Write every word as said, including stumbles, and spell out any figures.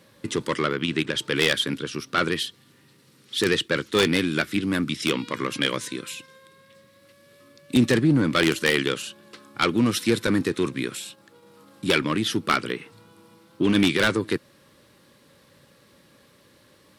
hecho por la bebida y las peleas entre sus padres, se despertó en él la firme ambición por los negocios. Intervino en varios de ellos, algunos ciertamente turbios, y al morir su padre, un emigrado que